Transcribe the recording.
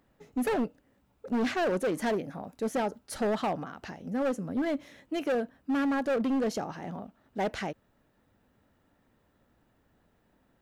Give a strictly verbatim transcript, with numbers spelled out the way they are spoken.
你知道你你害我这里差点齁就是要抽号码牌，你知道为什么？因为那个妈妈都拎着小孩齁来排